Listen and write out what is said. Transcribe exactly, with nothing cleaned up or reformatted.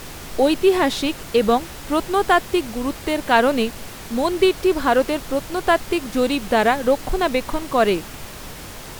ঐতিহাসিক এবং প্রত্নতাত্ত্বিক গুরুত্বের কারণে মন্দিরটি ভারতের প্রত্নতাত্ত্বিক জরিপ দ্বারা রক্ষণাবেক্ষণ করে।